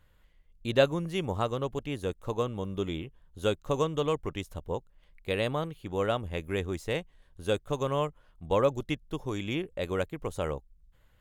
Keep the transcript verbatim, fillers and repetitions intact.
ইদাগুঞ্জি মহাগণপতি যক্ষগন মণ্ডলীৰ যক্ষগন দলৰ প্ৰতিষ্ঠাপক কেৰেমান শিৱৰাম হেগড়ে হৈছে যক্ষগনৰ বড়গুটিট্টু শৈলীৰ এগৰাকী প্ৰচাৰক।